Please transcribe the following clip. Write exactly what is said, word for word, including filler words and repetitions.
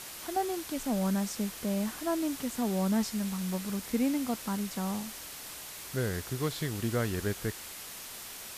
하나님께서 원하실 때 하나님께서 원하시는 방법으로 드리는 것 말이죠. 네, 그것이 우리가 예배 때